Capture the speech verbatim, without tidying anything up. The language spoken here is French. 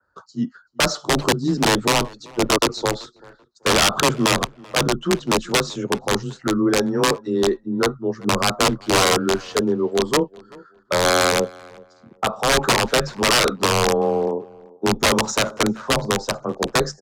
qui pas se contredisent, mais vont un petit peu dans l'autre sens. C'est-à-dire, après, je me rappelle pas de toutes, mais tu vois, si je reprends juste le loup et l'agneau et une autre dont je me rappelle qui est le chêne et le roseau, euh, apprend qu'en fait, voilà, dans... on peut avoir certaines forces dans certains contextes,